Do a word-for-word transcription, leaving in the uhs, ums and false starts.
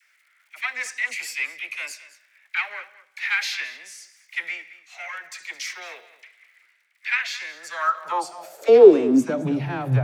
I find this interesting because our passions can be hard to control. Passions are those feelings that we have that